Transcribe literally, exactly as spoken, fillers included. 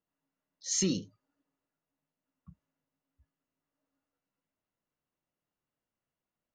Sí.